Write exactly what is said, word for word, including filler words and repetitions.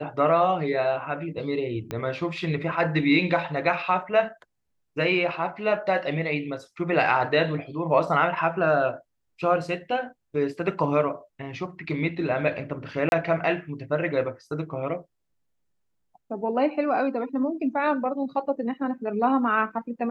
تحضرها هي حفلة أمير عيد. لما أشوفش إن في حد بينجح نجاح حفلة زي حفلة بتاعت أمير عيد مثلا. شوف الأعداد والحضور، هو أصلا عامل حفلة شهر ستة في استاد القاهرة. أنا شفت كمية الأماكن، أنت متخيلها كام ألف متفرج هيبقى في استاد القاهرة؟ طب والله حلو قوي. طب احنا ممكن فعلا برضو نخطط ان احنا نحضر لها مع حفلة